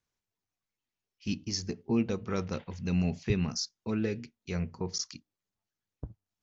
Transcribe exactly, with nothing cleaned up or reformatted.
He is the older brother of the more famous Oleg Yankovsky.